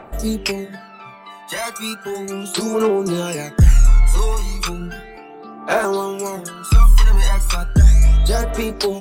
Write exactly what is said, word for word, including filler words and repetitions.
people, jack people, soon on ya, so evil. Everyone wants something to be extra. Jack people.